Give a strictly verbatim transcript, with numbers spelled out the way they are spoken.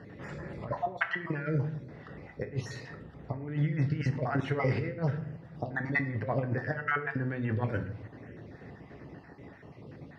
What I'm going to do now is I'm going to use these buttons right here on the menu button, the arrow and the menu button.